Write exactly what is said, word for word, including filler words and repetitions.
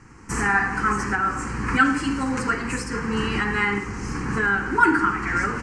that comics about young people was what interested me, and then the one comic I wrote